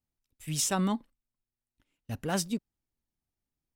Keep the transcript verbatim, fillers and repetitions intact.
puissamment la place du